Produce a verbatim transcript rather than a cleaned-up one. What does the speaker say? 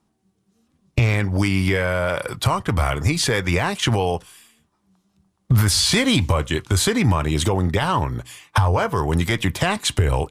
And we uh, talked about it. And he said the actual, the city budget, the city money is going down. However, when you get your tax bill,